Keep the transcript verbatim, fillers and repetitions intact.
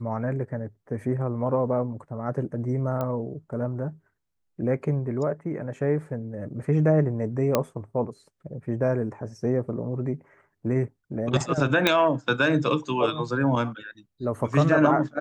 المعاناة اللي كانت فيها المرأة بقى المجتمعات القديمة والكلام ده. لكن دلوقتي أنا شايف إن مفيش داعي للندية أصلا خالص، يعني مفيش داعي للحساسية في الأمور دي. ليه؟ لأن بس إحنا صدقني اه صدقني انت قلت فكرنا، نظريه مهمه يعني. لو مفيش فكرنا داعي ان هم بقى،